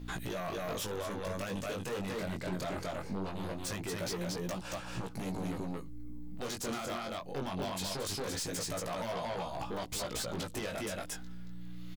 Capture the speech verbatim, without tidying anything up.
ja, ja sulla on, tai en tee niinkään kypärä, mulla on senkin käsiä, mutta, mutta niin kuin, niin kuin voisit sä nähdä oman lapsen, suosittelisit tätä alaa lapselle, kun sä tiedät,